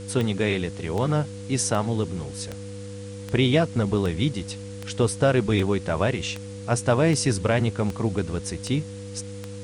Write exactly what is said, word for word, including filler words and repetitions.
Сони Гаэля Триона и сам улыбнулся. Приятно было видеть, что старый боевой товарищ, оставаясь избранником круга двадцати,